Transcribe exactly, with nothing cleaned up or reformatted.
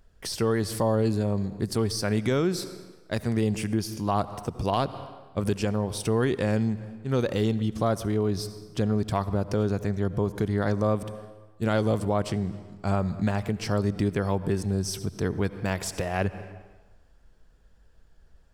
story as far as um, It's Always Sunny goes. I think they introduced a lot to the plot of the general story, and you know the A and B plots. We always generally talk about those. I think they're both good here. I loved, you know, I loved watching um, Mac and Charlie do their whole business with their with Mac's dad.